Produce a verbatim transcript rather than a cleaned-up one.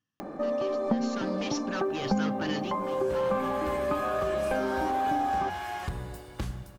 Aquestes són més pròpies del paradigma imperatiu.